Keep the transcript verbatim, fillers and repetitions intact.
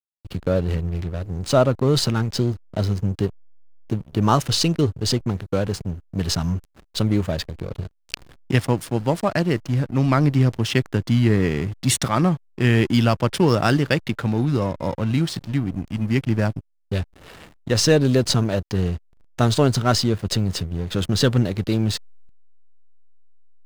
kan gøre det her i den virkelige verden. Så er der gået så lang tid, altså sådan, det, det, det er meget forsinket, hvis ikke man kan gøre det sådan med det samme, som vi jo faktisk har gjort det. Ja, for, for hvorfor er det, at de her, nogle mange af de her projekter, de, øh, de strander øh, i laboratoriet og aldrig rigtig kommer ud og, og, og lever sit liv i den, i den virkelige verden? Ja, jeg ser det lidt som, at øh, der er en stor interesse i at få tingene til at virke. Så hvis man ser på den akademiske